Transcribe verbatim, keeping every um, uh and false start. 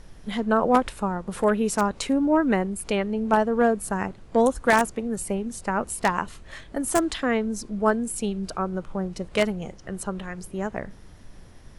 and had not walked far before he saw two more men standing by the roadside, both grasping the same stout staff, and sometimes one seemed on the point of getting it, and sometimes the other.